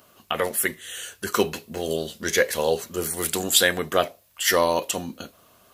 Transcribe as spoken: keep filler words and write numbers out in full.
I don't think the club will reject all. They've, we've done the same with Bradshaw, Tom,